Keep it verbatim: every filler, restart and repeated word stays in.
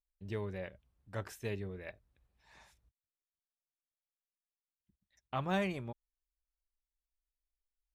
寮で、学生寮で。あまりにも